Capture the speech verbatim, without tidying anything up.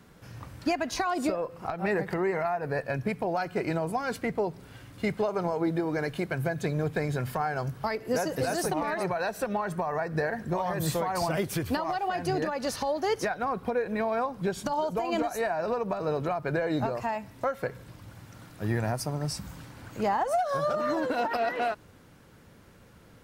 Yeah, but Charlie, so I've made a career out of it, and people like it. You know, as long as people keep loving what we do, we're going to keep inventing new things and frying them. All right, this that's, is, is that's this the Mars bar? That's the Mars bar right there. Go oh, ahead I'm and so fry excited. one. Now, what do I do? Here. Do I just hold it? Yeah, no, put it in the oil. Just the whole thing in the... Yeah, little by little, drop it. There you go. Okay. Perfect. Are you going to have some of this? Yes.